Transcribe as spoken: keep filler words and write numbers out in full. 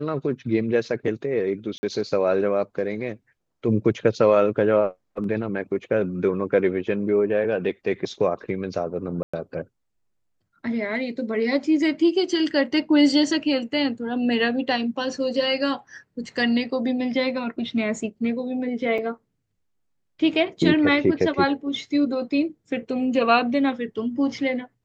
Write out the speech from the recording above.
ना कुछ गेम जैसा खेलते हैं, एक दूसरे से सवाल जवाब करेंगे। तुम कुछ का सवाल का जवाब देना, मैं कुछ का, दोनों का रिवीजन भी हो जाएगा, देखते हैं किसको आखिरी में ज्यादा नंबर आता है। अरे यार ये तो बढ़िया चीज है। ठीक है चल करते, क्विज जैसा खेलते हैं, थोड़ा मेरा भी टाइम पास हो जाएगा, कुछ करने को भी मिल जाएगा और कुछ नया सीखने को भी मिल जाएगा। ठीक है चल, ठीक है, मैं कुछ ठीक है, ठीक। सवाल पूछती हूँ दो तीन, फिर तुम जवाब देना, फिर तुम पूछ लेना।